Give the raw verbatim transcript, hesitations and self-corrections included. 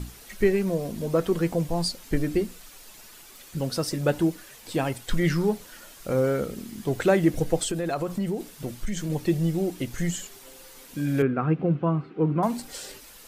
récupérer mon, mon bateau de récompense P V P. Donc ça c'est le bateau qui arrive tous les jours. Euh, donc là il est proportionnel à votre niveau. Donc plus vous montez de niveau et plus le, la récompense augmente.